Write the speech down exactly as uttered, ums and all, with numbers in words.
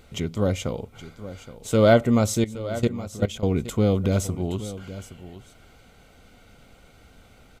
your threshold. So after my signal hit my threshold at twelve decibels,